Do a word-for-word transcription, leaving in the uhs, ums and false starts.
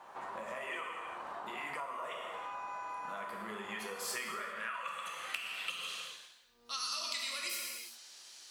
Hey, you. You got a light? I could really use a cig right now.